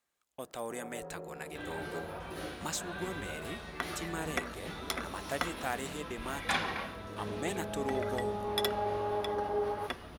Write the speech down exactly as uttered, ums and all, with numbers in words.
O ta ũrĩa metagwo na Gĩthũngũ, macungwa merĩ ti marenge na matariĩ tarĩ hĩndĩ matuo amu mena tũrũngo.